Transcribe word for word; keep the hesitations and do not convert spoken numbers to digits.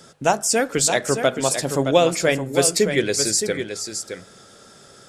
That circus acrobat must have a well-trained vestibular system.